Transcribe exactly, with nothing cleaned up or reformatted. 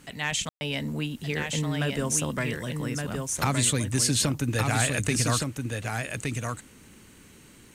nationally, and we here nationally in Mobile celebrate it locally as well. Obviously, this is something that I, I think it something that I, I think it our